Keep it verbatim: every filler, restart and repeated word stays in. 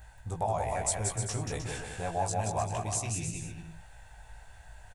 The boy had spoken truly. There was no one to be seen.